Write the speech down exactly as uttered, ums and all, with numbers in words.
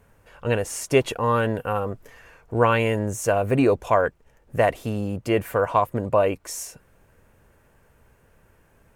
I'm going to stitch on um, Ryan's uh, video part that he did for Hoffman Bikes.